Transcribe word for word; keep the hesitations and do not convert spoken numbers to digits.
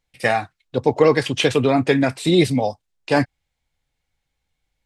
dopo quello che è successo durante il nazismo, che